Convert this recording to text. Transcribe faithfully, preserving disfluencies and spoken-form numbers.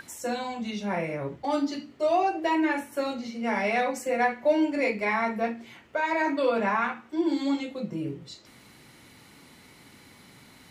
nação de Israel, onde toda a nação de Israel será congregada para adorar um único Deus.